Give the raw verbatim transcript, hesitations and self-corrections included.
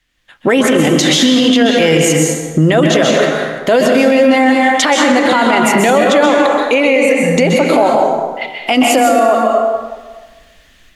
Raising a teenager is no joke. Those of you in there, type in the comments, no joke. It is difficult. And so